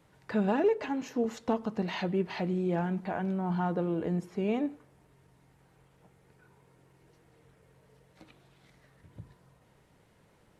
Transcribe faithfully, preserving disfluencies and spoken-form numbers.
كذلك عم نشوف طاقة الحبيب حاليا كأنه هذا الإنسان